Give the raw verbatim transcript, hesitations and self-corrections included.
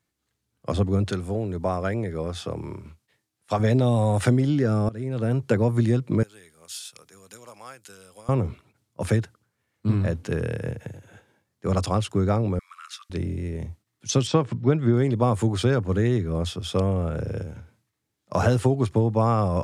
Og så begyndte telefonen jo bare at ringe, ikke også, som fra venner og familier og det ene og det andet, der godt ville hjælpe med det, ikke også. Og det var, det var da meget uh, rørende og fedt, mm. at uh, det var der træt skulle i gang med. Men altså, det, så, så begyndte vi jo egentlig bare at fokusere på det, ikke også, og så... Uh, og havde fokus på bare at,